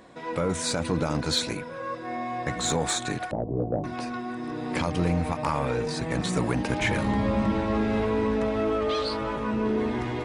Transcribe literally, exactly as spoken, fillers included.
Both settle down to sleep, exhausted by the event, cuddling for hours against the winter chill.